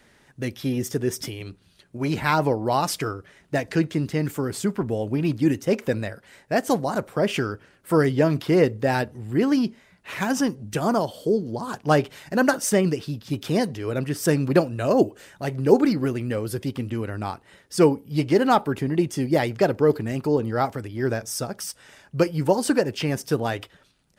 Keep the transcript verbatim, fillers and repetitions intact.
the keys to this team. We have a roster that could contend for a Super Bowl. We need you to take them there. That's a lot of pressure for a young kid that really hasn't done a whole lot. Like, and I'm not saying that he, he can't do it. I'm just saying we don't know. Like, nobody really knows if he can do it or not. So you get an opportunity to, yeah, you've got a broken ankle and you're out for the year. That sucks. But you've also got a chance to, like,